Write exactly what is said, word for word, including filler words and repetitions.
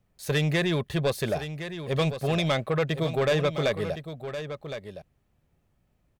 ଶ୍ରୀଙ୍ଗେରୀ ଉଠି ବସିଲା ଏବଂ ପୁଣି ମାଙ୍କଡ଼ଟିକୁ ଗୋଡ଼ାଇବାକୁ ଲାଗିଲା।